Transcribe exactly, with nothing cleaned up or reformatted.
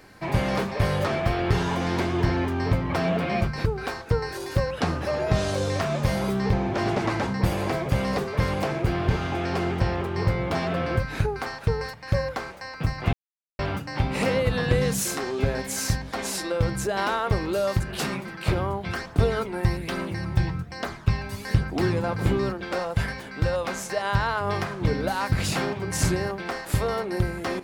Down and love to keep company. Will I put another lovers down? We're like a human symphony.